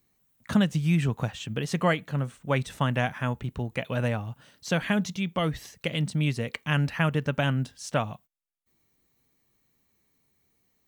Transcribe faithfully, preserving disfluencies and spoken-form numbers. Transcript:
kind of the usual question, but it's a great kind of way to find out how people get where they are. So how did you both get into music, and how did the band start?